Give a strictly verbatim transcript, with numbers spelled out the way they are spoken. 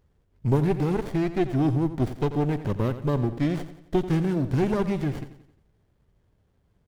મને ડર છે કે જો હું પુસ્તકોને કબાટમાં મૂકીશ તો તેને ઉધઈ લાગી જશે.